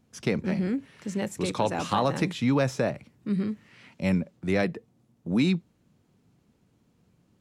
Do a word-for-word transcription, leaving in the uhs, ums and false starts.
campaign. Mm-hmm. Netscape it was called was Politics U S A. Mm-hmm. And the we